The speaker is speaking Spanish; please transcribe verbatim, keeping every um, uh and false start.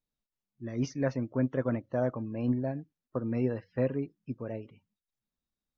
La isla se encuentra conectada con Mainland por medio de ferry y por aire.